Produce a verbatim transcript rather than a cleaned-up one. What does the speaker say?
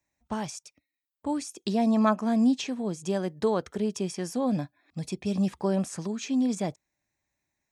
пасть. Пусть я не могла ничего сделать до открытия сезона, но теперь ни в коем случае нельзя